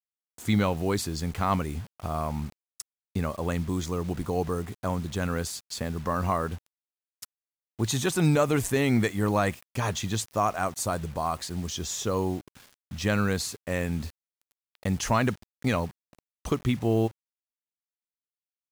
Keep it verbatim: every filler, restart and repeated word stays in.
female voices in comedy. Um, you know, Elaine Boozler, Whoopi Goldberg, Ellen DeGeneres, Sandra Bernhard, which is just another thing that you're like, God, she just thought outside the box and was just so generous and and trying to, you know, put people